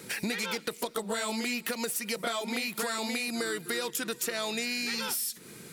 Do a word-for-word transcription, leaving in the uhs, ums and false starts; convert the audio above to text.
Nigga, get the fuck around me. Come and see about me. Crown me, Maryville to the townies.